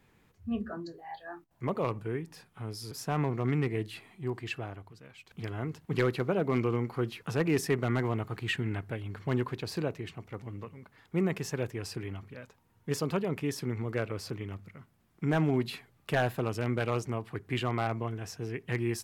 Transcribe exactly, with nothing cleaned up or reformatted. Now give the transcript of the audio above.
Mit gondol erről? Maga a böjt az számomra mindig egy jó kis várakozást jelent. Ugye, hogyha belegondolunk, hogy az egész évben megvannak a kis ünnepeink, mondjuk, hogyha születésnapra gondolunk, mindenki szereti a szülinapját. Viszont hogyan készülünk magára a szülinapra? Nem úgy kell fel az ember aznap, hogy pizsamában lesz az egész